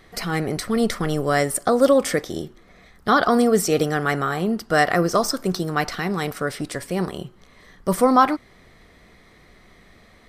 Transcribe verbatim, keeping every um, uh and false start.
Time in twenty twenty was a little tricky. Not only was dating on my mind, but I was also thinking of my timeline for a future family. Before modern